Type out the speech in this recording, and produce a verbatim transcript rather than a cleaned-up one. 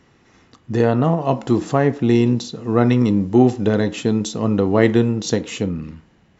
there are now up to five lanes running in both directions on the widened section